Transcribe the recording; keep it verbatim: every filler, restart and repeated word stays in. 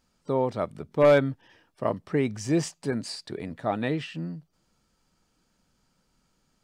thought of the poem from pre-existence to incarnation,